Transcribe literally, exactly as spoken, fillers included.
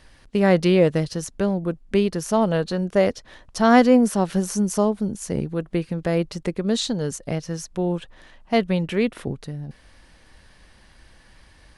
The idea that his bill would be dishonoured and that tidings of his insolvency would be conveyed to the commissioners at his board had been dreadful to him.